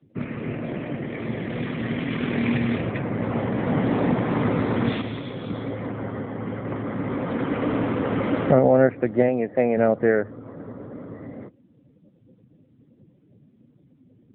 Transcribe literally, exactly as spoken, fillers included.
I wonder if the gang is hanging out there.